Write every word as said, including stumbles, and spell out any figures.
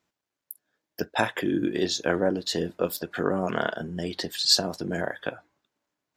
The pacu is a relative of the piranha and native to South America.